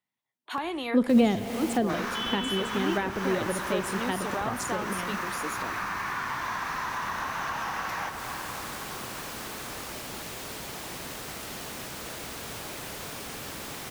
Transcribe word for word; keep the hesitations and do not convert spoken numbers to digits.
Pioneer Look again. Said Lynch, passing his hand rapidly over the face and head of the prostrate man. System.